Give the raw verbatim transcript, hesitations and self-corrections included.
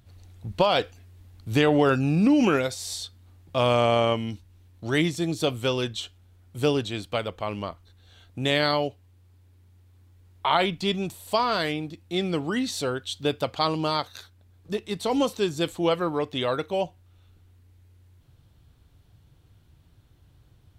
But there were numerous um, raisings of village villages by the Palmach. Now, I didn't find in the research that the Palmach, it's almost as if whoever wrote the article